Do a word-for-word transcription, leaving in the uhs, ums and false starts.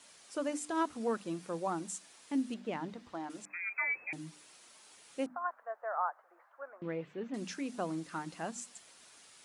So they stopped working for once and began to plan the season. They thought that there ought to be swimming races and tree-felling contests,